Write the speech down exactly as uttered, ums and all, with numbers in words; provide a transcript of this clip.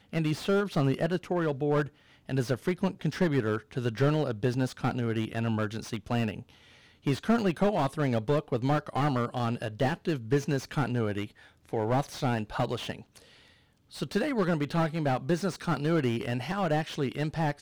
and he serves on the editorial board and is a frequent contributor to the Journal of Business Continuity and Emergency Planning. He's currently co-authoring a book with Mark Armour on adaptive business continuity for Rothstein Publishing. So today we're going to be talking about business continuity and how it actually impacts